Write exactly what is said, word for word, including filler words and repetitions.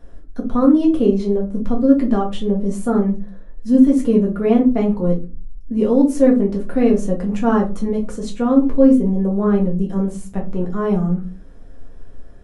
Upon the occasion of the public adoption of his son, Xuthus gave a grand banquet. The old servant of Creusa contrived to mix a strong poison in the wine of the unsuspecting Ion.